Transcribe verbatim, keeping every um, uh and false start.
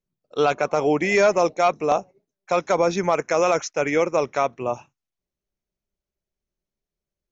La categoria del cable cal que vagi marcada a l'exterior del cable.